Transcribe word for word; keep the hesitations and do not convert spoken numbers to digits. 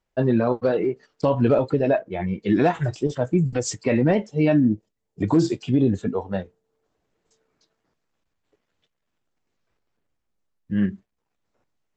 اللي هو بقى ايه طبل بقى وكده، لا يعني اللحن هتلاقيه خفيف بس الكلمات هي ال- الجزء الكبير اللي في الاغنيه. امم